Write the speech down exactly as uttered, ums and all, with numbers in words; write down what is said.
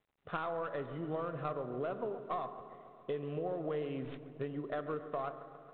power as you learn how to level up in more ways than you ever thought